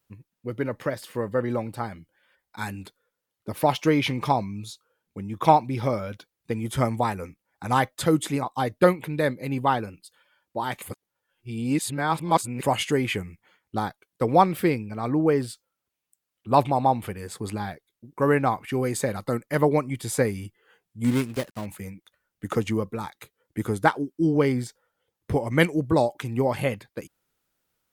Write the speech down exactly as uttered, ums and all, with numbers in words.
We've been oppressed for a very long time. And the frustration comes when you can't be heard, then you turn violent. And I totally, I don't condemn any violence, but I, he is frustration. Like, the one thing, and I'll always love my mum for this, was like, growing up, she always said, I don't ever want you to say you didn't get something because you were black, because that will always put a mental block in your head that